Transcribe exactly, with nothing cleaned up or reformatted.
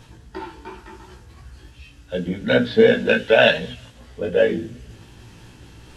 I did not say at that time, but I